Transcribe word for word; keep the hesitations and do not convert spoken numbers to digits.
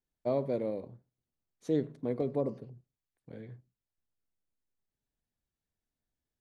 No, pero sí, Michael Porter. Fue-